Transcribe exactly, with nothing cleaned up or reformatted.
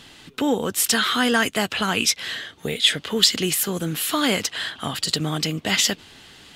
boards to highlight their plight, which reportedly saw them fired after demanding better